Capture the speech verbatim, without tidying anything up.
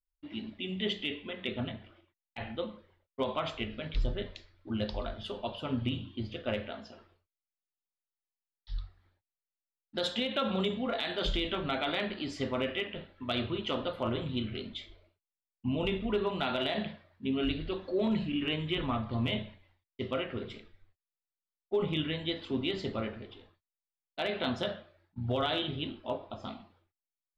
তিন তিনটে স্টেটমেন্ট এখানে একদম প্রপার স্টেটমেন্ট হিসাবে উল্লেখ করা আছে। So option D is the correct answer. The state of Manipur and the state of Nagaland is separated by which of the following hill range? Manipur এবং নাগাল্যান্ড নিম্নলিখিত কোন হিল রেঞ্জের মাধ্যমে সেপারেট হয়েছে? কোন হিল রেঞ্জের থ্রু দিয়ে সেপারেট হয়েছে? Correct answer Barail hill of Assam.